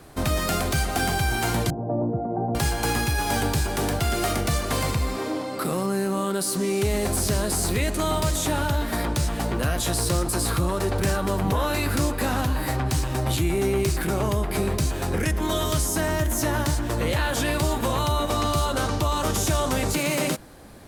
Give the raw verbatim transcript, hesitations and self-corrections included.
Коли вона сміється, світло в очах, наче сонце сходить прямо в моїх руках. Її кроки, ритм мого серця, я живу, бо вона поруч щомиті.